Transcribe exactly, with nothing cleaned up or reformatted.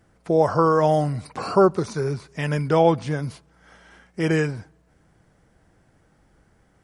for her own purposes and indulgence. It is